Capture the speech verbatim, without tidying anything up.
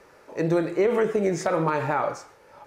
and doing everything inside of my house.